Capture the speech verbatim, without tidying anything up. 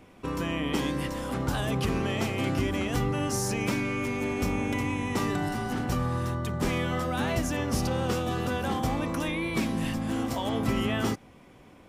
I can make it in the sea, to be a rising star that only gleam all the